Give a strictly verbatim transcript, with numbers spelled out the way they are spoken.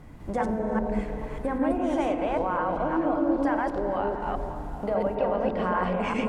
ยังยังไม่เสร็จว้าวเออรู้จักตัวเดี๋ยวไว้เก็บไว้สุดท้าย